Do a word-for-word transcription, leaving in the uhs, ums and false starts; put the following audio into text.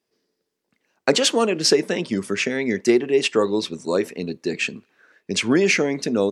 I just wanted to say thank you for sharing your day-to-day struggles with life and addiction. It's reassuring to know